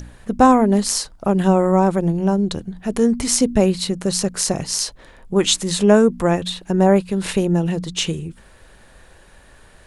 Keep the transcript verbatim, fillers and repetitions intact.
The Baroness, on her arrival in London, had anticipated the success which this low-bred American female had achieved.